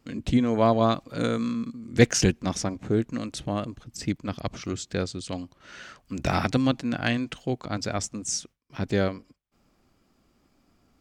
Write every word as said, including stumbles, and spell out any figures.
Tino Wawra ähm, wechselt nach Sankt Pölten und zwar im Prinzip nach Abschluss der Saison. Und da hatte man den Eindruck, also erstens hat er